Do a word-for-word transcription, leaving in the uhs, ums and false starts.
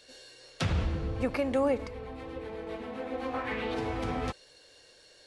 You can do it.